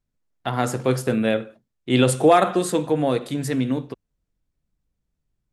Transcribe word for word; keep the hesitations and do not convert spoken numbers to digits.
Ajá, se puede extender. Y los cuartos son como de quince minutos.